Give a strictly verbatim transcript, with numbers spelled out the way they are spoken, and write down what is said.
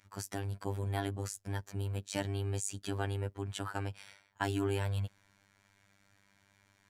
Kostelníkovu nelibost nad mými černými síťovanými punčochami a Julianiny